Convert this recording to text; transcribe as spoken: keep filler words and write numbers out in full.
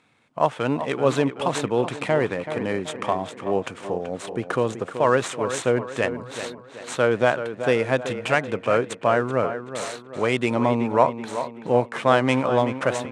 Often it was impossible to carry their canoes past waterfalls because the forests were so dense, so that they had to drag the boats by ropes, wading among rocks or climbing along precipices.